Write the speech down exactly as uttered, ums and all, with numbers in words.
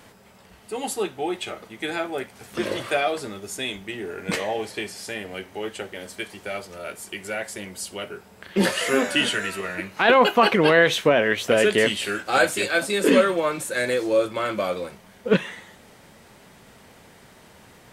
It's almost like Boychuk. You could have like fifty thousand of the same beer, and it'll always taste the same. Like Boychuk, and it's fifty thousand of that exact same sweater, or shirt, t-shirt he's wearing. I don't fucking wear sweaters. That I said t-shirt. I've seen I've seen a sweater once, and it was mind-boggling.